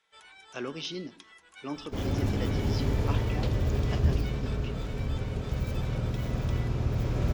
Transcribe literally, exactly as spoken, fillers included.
À l'origine, l'entreprise était la division arcade de Atari Inc.